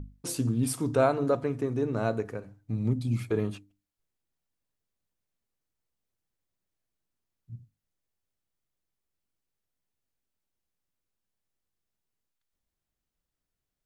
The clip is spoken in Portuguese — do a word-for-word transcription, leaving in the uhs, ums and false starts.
consigo. E escutar não dá pra entender nada, cara. Muito diferente.